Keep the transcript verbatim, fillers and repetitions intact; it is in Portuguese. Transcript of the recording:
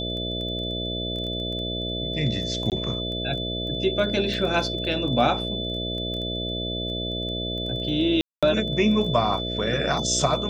Entendi, desculpa. É tipo aquele churrasco que é no bafo. Aqui... Não é bem no bafo, é assado